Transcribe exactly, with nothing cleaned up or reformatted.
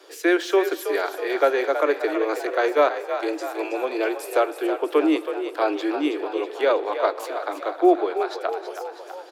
エスエフ 小説や映画で描かれているような世界が現実のものになりつつあるということに単純に驚きやワクワクする感覚を覚えました。